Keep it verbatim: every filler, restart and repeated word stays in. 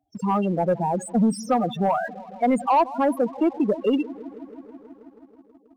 Italian leather bags, and so much more. And it's all priced like fifty to eighty...